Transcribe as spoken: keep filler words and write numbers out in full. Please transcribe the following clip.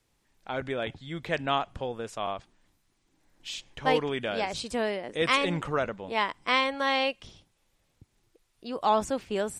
I would be like, you cannot pull this off. She totally like, does. Yeah, she totally does. It's and, incredible. Yeah, and like, you also feel